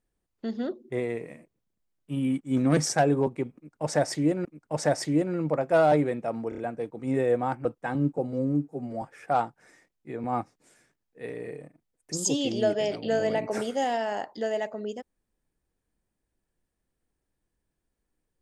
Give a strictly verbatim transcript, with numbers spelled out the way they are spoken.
Uh-huh. Eh, y, y no es algo que, o sea, si bien, o sea, si bien por acá hay venta ambulante de comida y demás, no tan común como allá y demás. Eh, tengo que Sí, lo ir en de, algún lo de la momento. comida, lo de la comida